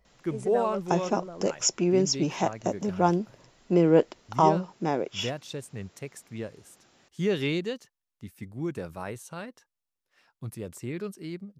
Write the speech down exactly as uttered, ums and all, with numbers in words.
I felt the experience we had at the run mirrored our marriage. Wir wertschätzen den Text, wie er ist. Hier redet die Figur der Weisheit und sie erzählt uns eben,